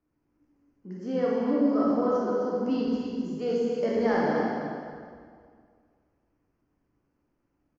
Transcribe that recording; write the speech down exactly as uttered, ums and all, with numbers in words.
Где муха можно купить здесь рядом